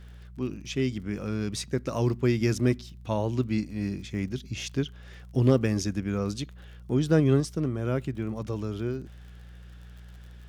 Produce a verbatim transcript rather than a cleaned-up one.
Bu şey gibi e, bisikletle Avrupa'yı gezmek pahalı bir e, şeydir, iştir. Ona benzedi birazcık. O yüzden Yunanistan'ı merak ediyorum, adaları.